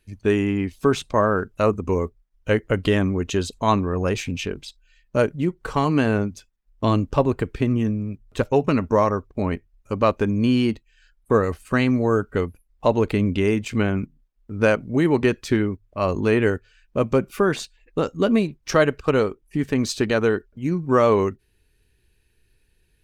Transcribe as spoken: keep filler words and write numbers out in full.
the first part of the book, again, which is on relationships, uh, you comment on public opinion to open a broader point about the need for a framework of public engagement that we will get to uh, later. Uh, but first, let, let me try to put a few things together. You wrote,